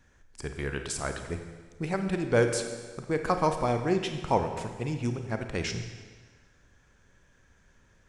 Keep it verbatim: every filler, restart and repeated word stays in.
said Vera decidedly. "We haven't any boats, and we're cut off by a raging torrent from any human habitation."